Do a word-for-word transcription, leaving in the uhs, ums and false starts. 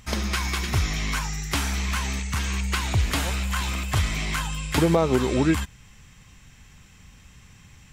오르막을 오를